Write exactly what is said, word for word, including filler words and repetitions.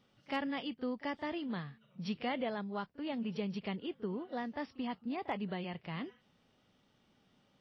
Karena itu kata Rima, jika dalam waktu yang dijanjikan itu lantas pihaknya tak dibayarkan,